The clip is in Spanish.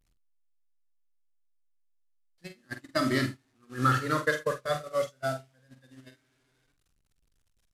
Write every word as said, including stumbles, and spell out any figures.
Sí, aquí también. Me imagino que exportándolo será diferente nivel.